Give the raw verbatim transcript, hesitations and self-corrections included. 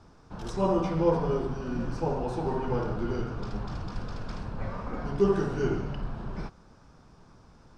Ислам очень важно, и ислам особое внимание уделяет этому. Не только в вере.